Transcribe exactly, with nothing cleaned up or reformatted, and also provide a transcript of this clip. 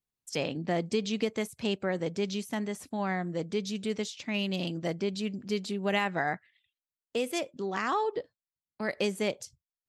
the did you get this paper, the did you send this form, the did you do this training, the did you, did you whatever, is it loud or is it